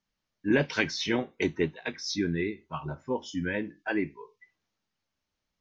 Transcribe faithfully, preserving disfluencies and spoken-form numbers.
L'attraction était actionnée par la force humaine à l'époque.